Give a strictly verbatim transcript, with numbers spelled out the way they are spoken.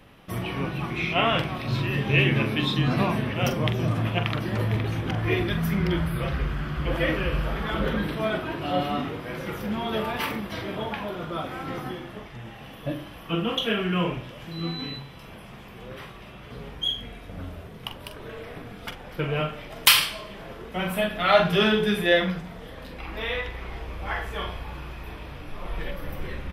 Ah, fichier. Eh, il a fait chier. Ah, okay, nothing new. Ok. Sinon, le reste, c'est bon pour la base. But not very long. Très bien. vingt-sept à deux, deuxième. Et action.